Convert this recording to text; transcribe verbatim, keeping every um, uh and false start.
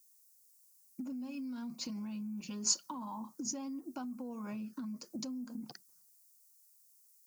The main mountain ranges are Zen, Bambore and Dungan.